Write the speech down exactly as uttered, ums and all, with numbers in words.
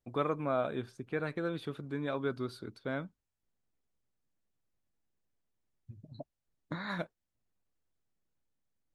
مجرد ما يفتكرها كده بيشوف الدنيا ابيض واسود، فاهم؟